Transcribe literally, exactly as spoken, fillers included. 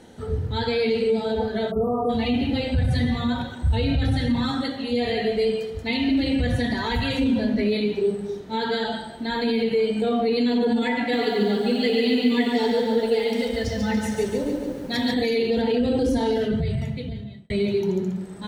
ಹಾಗೆ ಹೇಳಿದ್ರು ninety five percent mark five percent ಮಾತ್ರ ಕ್ಲಿಯರ್ ಆಗಿದೆ, ನೈಂಟಿ ಫೈವ್ ಪರ್ಸೆಂಟ್ ಹಾಗೇ ಉಂಟಂತ ಹೇಳಿದ್ರು. ಆಗ ನಾನು ಹೇಳಿದೆ ಏನಾದರೂ ಮಾಡಲಿಕ್ಕೆ ಆಗೋದಿಲ್ಲ, ಇಲ್ಲ ಏನು ಮಾಡಲಿಕ್ಕಾದ್ರೂ ಅವರಿಗೆ ಆಂಜಿಯೋಪ್ಲಾಸ್ಟಿ ಮಾಡಿಸಬೇಕು. ನನ್ನ ಹತ್ರ ಹೇಳಿದ್ರು ಐವತ್ತು ಸಾವಿರ ರೂಪಾಯಿ ಕಟ್ಟಿ ಬನ್ನಿ ಅಂತ ಹೇಳಿದ್ರು.